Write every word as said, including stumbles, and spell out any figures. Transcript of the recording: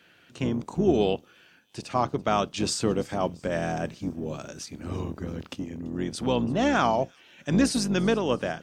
It became cool to talk about just sort of how bad he was. You know, oh, God, Keanu Reeves. Well, now, and this was in the middle of that.